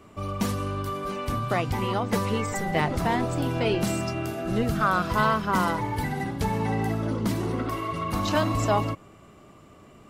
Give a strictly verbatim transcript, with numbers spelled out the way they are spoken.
Break me off a piece of that fancy feast. Noo ha ha ha. Chunsoft.